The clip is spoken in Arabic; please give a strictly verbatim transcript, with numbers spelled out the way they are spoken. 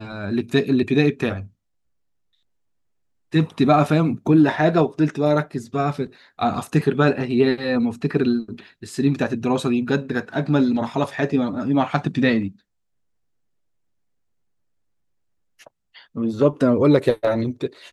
الابت- الابتدائي بتاعي. سبت بقى فاهم كل حاجه، وفضلت بقى اركز بقى في افتكر بقى الايام، وافتكر ال- السنين بتاعت الدراسه دي. بجد كانت اجمل مرحله في حياتي، هي مرحله ابتدائي دي. بالظبط، انا بقول لك يعني انت